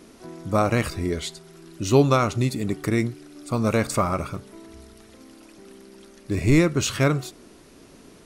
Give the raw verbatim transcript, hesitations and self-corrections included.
waar recht heerst, zondaars niet in de kring van de rechtvaardigen. De Heer beschermt